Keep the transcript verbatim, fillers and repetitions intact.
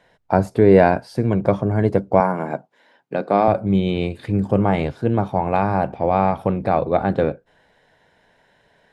ออสเตรียซึ่งมันก็ค่อนข้างที่จะกว้างอะครับแล้วก็มีคิงคนใหม่ขึ้นมาครองราชย์เพราะว่าคนเก่าก็อาจจะ